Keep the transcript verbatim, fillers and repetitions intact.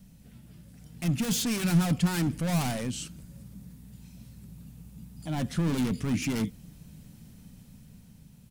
And just so you know how time flies, and I truly appreciate